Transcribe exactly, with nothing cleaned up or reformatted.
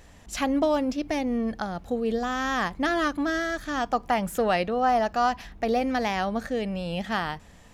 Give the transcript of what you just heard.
ชั้นบนที่เป็นเอ่อพูลวิลล่าน่ารักมากค่ะตกแต่งสวยด้วยแล้วก็ไปเล่นมาแล้วเมื่อคืนนี้ค่ะ